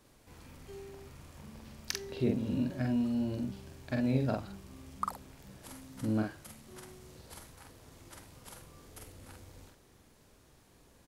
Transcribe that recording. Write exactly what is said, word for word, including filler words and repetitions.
หินอันอันนี้เหรอมา